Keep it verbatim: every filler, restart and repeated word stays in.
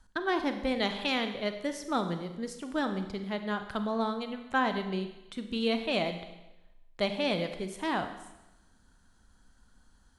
I might have been a hand at this moment if Mister Wilmington had not come along and invited me to be a head, the head of his house.